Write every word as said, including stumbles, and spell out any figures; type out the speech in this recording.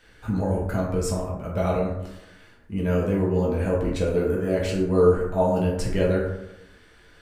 moral compass on, about them. You know, they were willing to help each other, that they actually were all in it together.